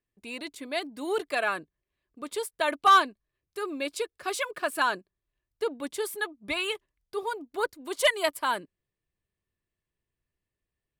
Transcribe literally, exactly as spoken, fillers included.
تیرٕ چھ مےٚ دوٗر کران۔ بہٕ چھس تڑپان تہٕ مےٚ چھ خشم کھسان، تہٕ بہٕ چھس نہٕ بیٚیہ تہنٛد بُتھ وٕچھن یژھان۔